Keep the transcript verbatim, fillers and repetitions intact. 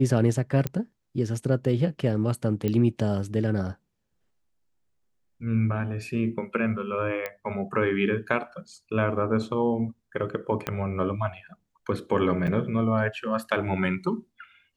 utilizaban esa carta y esa estrategia quedan bastante limitadas de la nada. Mm, Vale, sí, comprendo lo de cómo prohibir cartas. La verdad, eso creo que Pokémon no lo maneja. Pues por lo menos no lo ha hecho hasta el momento.